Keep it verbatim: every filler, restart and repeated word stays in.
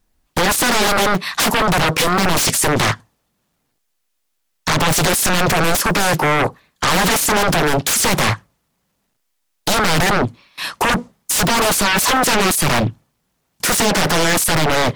열살 아이는 학원비로 백만 원씩 쓴다. 아버지가 쓰는 돈은 소비이고 아이가 쓰는 돈은 투자다. 이 말은 곧 집안에서 성장할 사람, 투자받아야 할 사람을